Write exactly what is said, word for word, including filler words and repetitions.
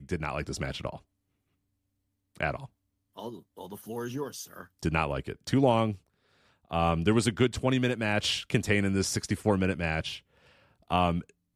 did not like this match at all. At all. All, all the floor is yours, sir. Did not like it. Too long. Um, there was a good twenty-minute match contained in this sixty-four minute match. Um,